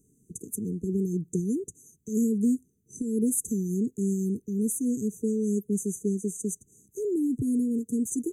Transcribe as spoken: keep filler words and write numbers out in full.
but when I don't, I have the hardest time, and honestly, I feel like Missus Fields is just a no-brainer when it comes to